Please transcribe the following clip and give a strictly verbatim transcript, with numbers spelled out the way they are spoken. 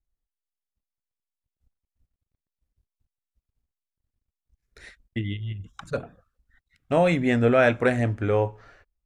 Y, o sea, no, y viéndolo a él, por ejemplo.